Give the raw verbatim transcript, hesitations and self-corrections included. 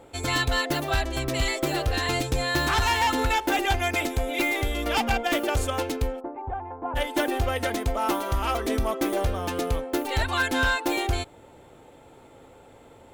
Nyama tofauti pejo kainya. Ala kuna pejo noni. Nyama beja so. Ei jani ba jani ba. Oli mo kiyama.